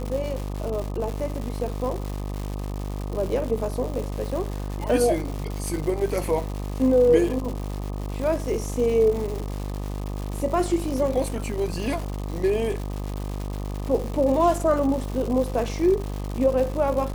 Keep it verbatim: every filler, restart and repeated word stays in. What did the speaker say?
retrouver euh, la tête du serpent, on va dire, d'une façon, d'expression. Oui, euh, c'est, une, c'est une bonne métaphore. Ne, mais... Tu vois, c'est, c'est, c'est pas suffisant. Je comprends ce que tu veux dire, mais... Pour, pour moi, sans le moustachu, il aurait pu avoir